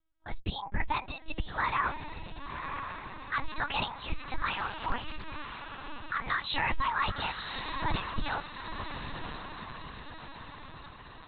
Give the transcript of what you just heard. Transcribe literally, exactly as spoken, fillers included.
was being prevented to be let out. I'm still getting used to my own voice. I'm not sure if I like it, but it feels